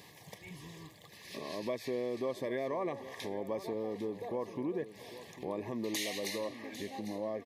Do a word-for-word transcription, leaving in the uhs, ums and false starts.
بس دا سریع راله و بس کار شروع ده و الحمدلله بس دا یکم مواد